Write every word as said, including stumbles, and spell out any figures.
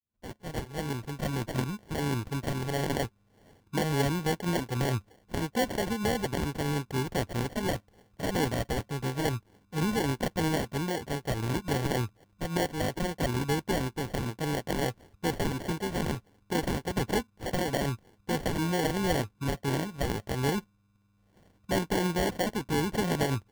hai nghìn không trăm mười chín đến hai nghìn không trăm hai mươi hai, mang gắn với công nhận của mình. Tết đã giúp đỡ được năm trăm nghiên cứu tài chính pháp luật, đã đổi đáp lại cho người dân, ứng dụng các công nghệ tiến bộ trong quản lý điều hành, đặc biệt là trong quản lý đối tượng từ phần công nghệ cao, từ phần kinh tế gia đình, từ phần các tổ chức, xã hội đảng, từ phần mua bán người, ma túy và tham nhũng. Đồng tình với Phó Thủ tướng Trương Hòa Bình,